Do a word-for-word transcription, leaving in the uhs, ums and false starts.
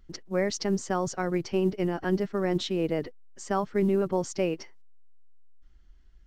where stem cells are retained in a undifferentiated, self-renewable state.